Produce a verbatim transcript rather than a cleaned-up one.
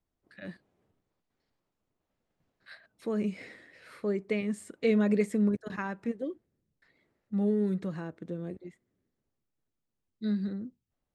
É. Foi, foi tenso. Eu emagreci muito rápido, muito rápido eu emagreci. Uhum.